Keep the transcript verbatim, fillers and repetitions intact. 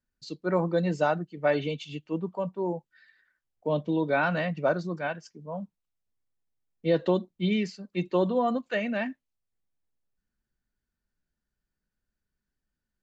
super organizado, que vai gente de tudo quanto, quanto lugar, né? De vários lugares que vão. E é todo isso, e todo ano tem, né?